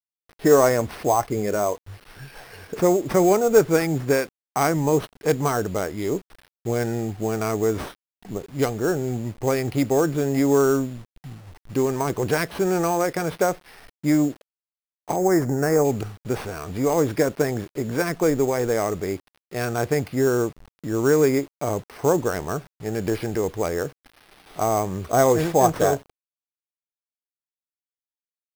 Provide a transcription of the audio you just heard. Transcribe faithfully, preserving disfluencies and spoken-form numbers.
here I am flocking it out. So, so one of the things that I most admired about you when when I was younger and playing keyboards and you were doing Michael Jackson and all that kind of stuff, you always nailed the sounds. You always got things exactly the way they ought to be. And I think you're you're really a programmer in addition to a player. Um, I always fought that.